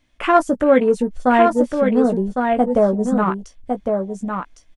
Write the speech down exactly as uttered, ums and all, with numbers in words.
Kaos authorities replied Kaos with authorities humility replied that, with there humility, was not, that there was not.